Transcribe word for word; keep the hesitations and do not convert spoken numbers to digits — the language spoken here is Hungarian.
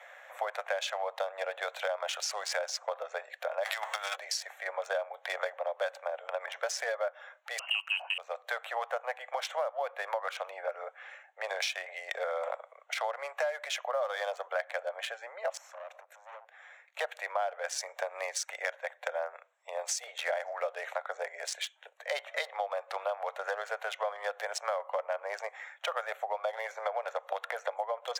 folytatása volt annyira gyötrelmes, a Suicide Squad az egyik talán legjobb dé cé film az elmúlt években, a Batmanről nem is beszélve, az a tök jó, tehát nekik most volt egy magasan ívelő minőségi uh, sormintájuk, és akkor arra jön ez a Black Adam, és ez így mi a szar? Tehát ez ilyen Captain Marvel szinten néz ki érdektelen ilyen cé gé í hulladéknak az egész, és egy, egy momentum nem volt az előzetesben, ami miatt én ezt meg akarnám nézni, csak azért fogom megnézni, mert van ez a podcast, de magamtól